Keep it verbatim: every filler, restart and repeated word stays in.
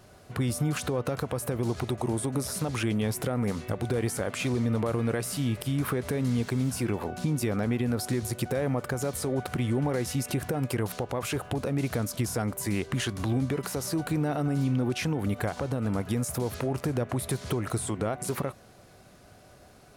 пояснив, что атака поставила под угрозу газоснабжение страны. Об ударе сообщила Минобороны России. Киев это не комментировал. Индия намерена вслед за Китаем отказаться от приема российских танкеров, попавших под американские санкции, пишет Bloomberg со ссылкой на анонимного чиновника. По данным агентства, в порты допустят только суда, зафрахованные